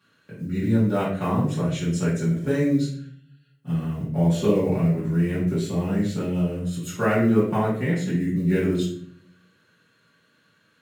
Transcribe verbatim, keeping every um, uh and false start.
at medium.com slash insights into things. Um, also, I would reemphasize uh, subscribing to the podcast so you can get as